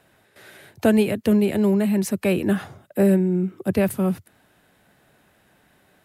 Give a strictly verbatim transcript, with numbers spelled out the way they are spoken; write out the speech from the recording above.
donere, donere nogle af hans organer. Øhm, og derfor